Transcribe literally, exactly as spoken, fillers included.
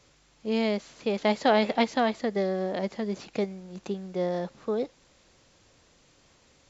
Yes, yes, I saw I, I saw I saw the I saw the chicken eating the food.